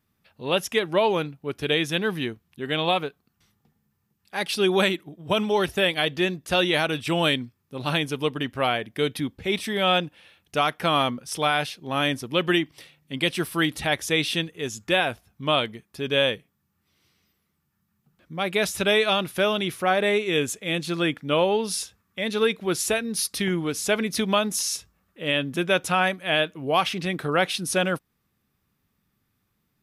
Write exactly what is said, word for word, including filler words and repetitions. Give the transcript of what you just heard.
Let's get rolling with today's interview. You're going to love it. Actually, wait, one more thing. I didn't tell you how to join the Lions of Liberty Pride. Go to patreon.com slash Lions of Liberty and get your free Taxation is Death mug today. My guest today on Felony Friday is Angelique Knowles. Angelique was sentenced to seventy-two months and did that time at Washington Correction Center.